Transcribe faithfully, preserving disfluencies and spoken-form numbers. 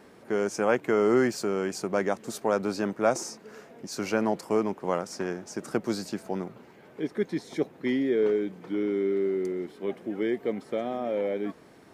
C'est vrai qu'eux, ils se, ils se bagarrent tous pour la deuxième place. Ils se gênent entre eux, donc voilà, c'est très positif pour nous. Est-ce que tu es surpris euh, de se retrouver comme ça euh,